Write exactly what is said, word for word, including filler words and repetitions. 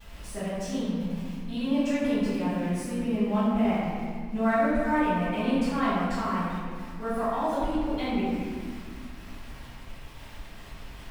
seventeen. Eating and drinking together and sleeping in one bed, nor ever parting at any time or tide, wherefore all the people envied.